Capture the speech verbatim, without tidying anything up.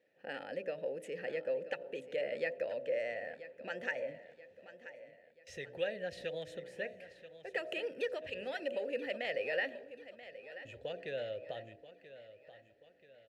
啊，呢個好似係一個好特別嘅一個嘅問題。問題。C'est quoi une assurance obsèque? 究竟一個平安嘅保險係咩嚟嘅咧？Je crois que parmi